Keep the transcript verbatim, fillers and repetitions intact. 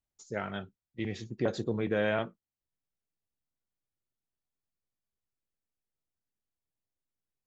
Sebastiane, dimmi se ti piace come idea.